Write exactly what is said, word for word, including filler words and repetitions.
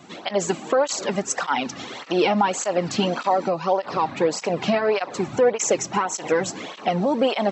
and is the first of its kind. The M I seventeen cargo helicopters can carry up to thirty-six passengers and will be an